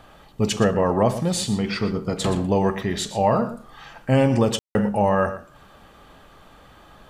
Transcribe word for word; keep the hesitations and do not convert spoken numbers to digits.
Let's grab our roughness and make sure that that's our lowercase r. And let's grab our